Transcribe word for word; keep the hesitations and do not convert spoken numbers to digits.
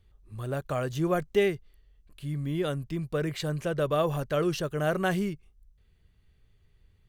मला काळजी वाटतेय की मी अंतिम परीक्षांचा दबाव हाताळू शकणार नाही.